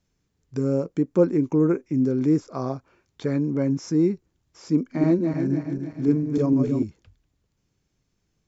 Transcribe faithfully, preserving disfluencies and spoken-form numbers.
The people included in the list are Chen Wen Hsi, Sim Ann, and Lim Tiong Ghee.